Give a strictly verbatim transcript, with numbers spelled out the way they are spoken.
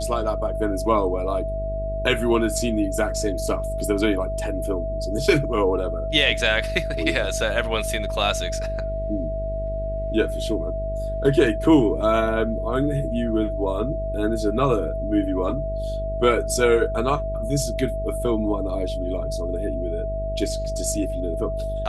like that back then as well, where like everyone had seen the exact same stuff because there was only like ten films in the cinema or whatever. Yeah, exactly. Yeah, so everyone's seen the classics. Yeah, for sure, man. Okay, cool. Um, I'm gonna hit you with one, and this is another movie one. But so, and I, this is a good a film one that I actually really like, so I'm gonna hit you with it just to see if you know the film.